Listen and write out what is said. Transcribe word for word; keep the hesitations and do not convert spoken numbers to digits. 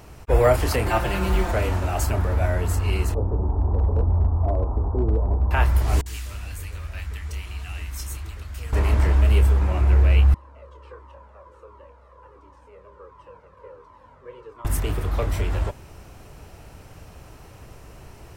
What we're after seeing happening in Ukraine in the last number of hours is uh, an attack on people as they go about their daily lives. You see people killed and injured, many of whom were on their way to church on Palm Sunday, and indeed to see a number of children killed. Really does not speak of a country that